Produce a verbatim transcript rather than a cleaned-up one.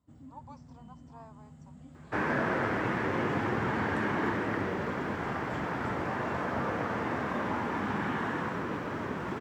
Ну, быстро настраивается.